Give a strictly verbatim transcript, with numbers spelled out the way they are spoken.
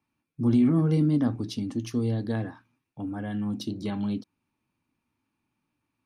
Buli lw'olemera ku kintu ky'oyagala omala n'okiggyamu ekirala.